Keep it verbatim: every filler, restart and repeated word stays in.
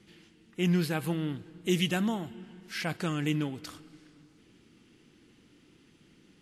Et nous avons évidemment chacun les nôtres.